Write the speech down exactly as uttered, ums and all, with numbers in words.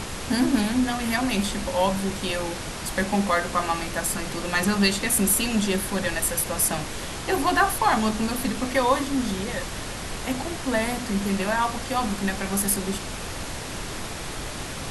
Uhum, não, e realmente, tipo, óbvio que eu super concordo com a amamentação e tudo, mas eu vejo que assim, se um dia for eu nessa situação, eu vou dar fórmula pro meu filho, porque hoje em dia é completo, entendeu? É algo que óbvio que não é pra você substituir